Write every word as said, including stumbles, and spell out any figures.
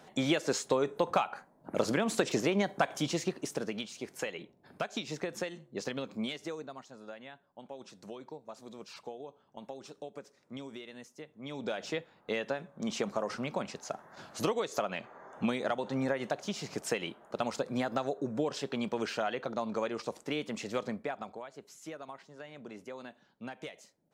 И если стоит, то как? Разберем с точки зрения тактических и стратегических целей. Тактическая цель. Если ребенок не сделает домашнее задание, он получит двойку, вас вызовут в школу, он получит опыт неуверенности, неудачи, и это ничем хорошим не кончится. С другой стороны, мы работаем не ради тактических целей, потому что ни одного уборщика не повышали, когда он говорил, что в третьем, четвертом, пятом классе все домашние задания были сделаны на пять.